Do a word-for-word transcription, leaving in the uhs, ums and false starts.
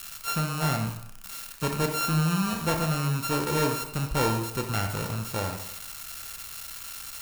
Shen-Wen, it would seem that an angel is composed of matter and force.